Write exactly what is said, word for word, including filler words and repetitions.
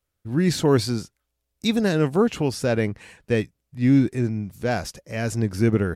resources, even in a virtual setting, that you invest as an exhibitor